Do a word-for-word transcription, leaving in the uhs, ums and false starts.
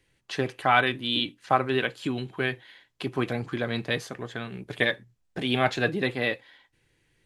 cercare di far vedere a chiunque che puoi tranquillamente esserlo, cioè non- perché prima c'è da dire che